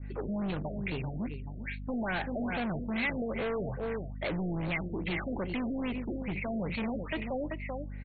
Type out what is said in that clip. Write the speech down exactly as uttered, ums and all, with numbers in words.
cũng nhiều bạn kiểu nhưng mà ông ta nó không hát mơ êu tại vì nhà cụ thì không có tivi, cụ thì trong ở trên nó rất xấu rất xấu